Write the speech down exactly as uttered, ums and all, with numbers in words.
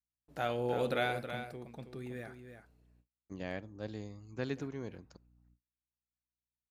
Te hago otra, otra con, tu, con tu idea. Ya, a ver, dale, dale tú primero entonces.